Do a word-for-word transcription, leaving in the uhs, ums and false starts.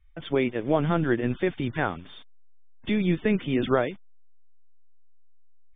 weight at one hundred fifty pounds. Do you think he is right?